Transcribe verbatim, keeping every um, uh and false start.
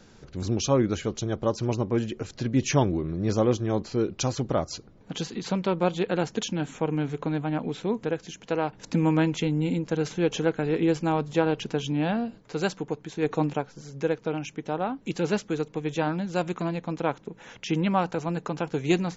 wzmuszało ich doświadczenia pracy, można powiedzieć, w trybie ciągłym, niezależnie od czasu pracy. Znaczy, są to bardziej elastyczne formy wykonywania usług. Dyrekcji szpitala w tym momencie nie interesuje, czy lekarz jest na oddziale, czy też nie. To zespół podpisuje kontrakt z dyrektorem szpitala i to zespół jest odpowiedzialny za wykonanie kontraktu. Czyli nie ma tak zwanych kontraktów jednostronnych,